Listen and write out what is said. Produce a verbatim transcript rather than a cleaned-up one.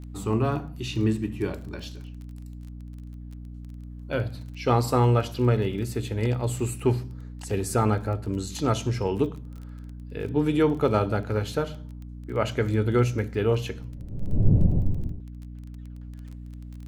sonra işimiz bitiyor arkadaşlar. Evet, şu an sanallaştırma ile ilgili seçeneği Asus TUF serisi anakartımız için açmış olduk. Bu video bu kadardı arkadaşlar. Bir başka videoda görüşmek dileğiyle, hoşçakalın.